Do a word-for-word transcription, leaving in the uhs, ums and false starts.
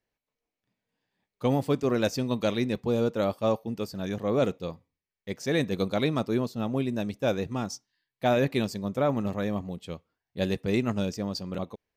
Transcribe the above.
¿Cómo fue tu relación con Carlín después de haber trabajado juntos en Adiós Roberto? Excelente, con Carlín mantuvimos una muy linda amistad. Es más, cada vez que nos encontrábamos nos reíamos mucho. Y al despedirnos nos decíamos en broma.